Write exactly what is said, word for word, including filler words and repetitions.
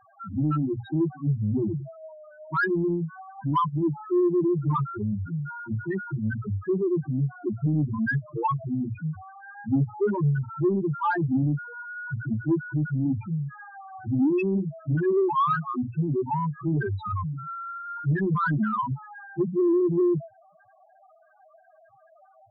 Media safety unit. Finally, cooperative creative cooperation is testing that the facilities depend on that cooperation. We still have three to five minutes to complete this mission. The name, radio art, and two of all clear sound. Stand by now. Hit your radio